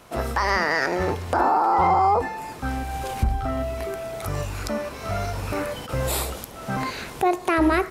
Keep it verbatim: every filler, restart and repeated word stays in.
Mantap. Pertama